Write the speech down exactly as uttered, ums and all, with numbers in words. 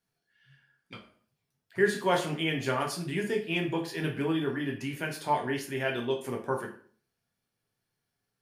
No. Here's a question from Ian Johnson. Do you think Ian Book's inability to read a defense taught Reese that he had to look for the perfect